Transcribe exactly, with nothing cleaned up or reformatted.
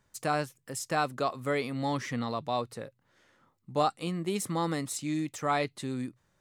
Staff, staff got very emotional about it. But in these moments, you try to